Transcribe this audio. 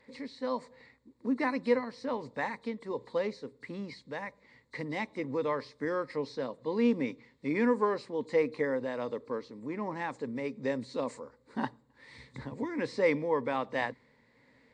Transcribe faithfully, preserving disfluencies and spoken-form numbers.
Get yourself, we've got to get ourselves back into a place of peace, back connected with our spiritual self. Believe me, the universe will take care of that other person. We don't have to make them suffer. We're going to say more about that.